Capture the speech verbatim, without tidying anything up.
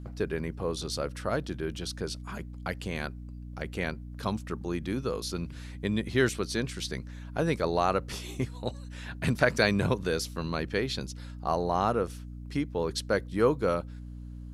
at any poses I've tried to do, just because I, I can't I can't comfortably do those. And, and here's what's interesting. I think a lot of people, in fact, I know this from my patients, a lot of people expect yoga